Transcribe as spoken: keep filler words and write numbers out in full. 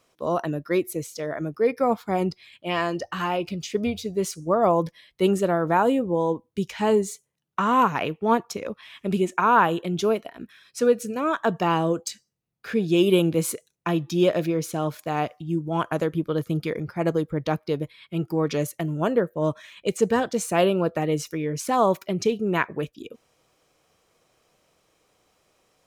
I'm a great sister, I'm a great girlfriend, and I contribute to this world things that are valuable because I want to and because I enjoy them. So it's not about creating this idea of yourself that you want other people to think you're incredibly productive and gorgeous and wonderful. It's about deciding what that is for yourself and taking that with you.